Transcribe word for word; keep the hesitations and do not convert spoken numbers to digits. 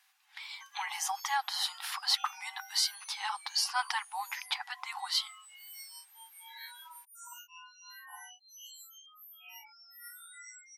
On les enterre dans une fosse commune au cimetière de Saint-Alban du Cabot-des-Rosiers.